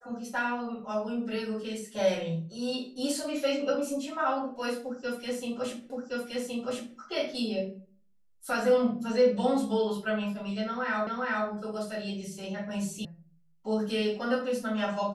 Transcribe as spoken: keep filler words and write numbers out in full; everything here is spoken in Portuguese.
conquistar al algum emprego que eles querem. E isso me fez eu me senti mal depois, porque eu fiquei assim: "Poxa", porque eu fiquei assim: "Poxa, por que que fazer um fazer bons bolos para minha família não é algo não é algo que eu gostaria de ser reconhecida?". Porque quando eu penso na minha avó